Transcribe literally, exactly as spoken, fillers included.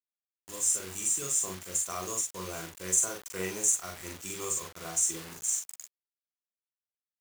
Los servicios son prestados por la empresa Trenes Argentinos Operaciones.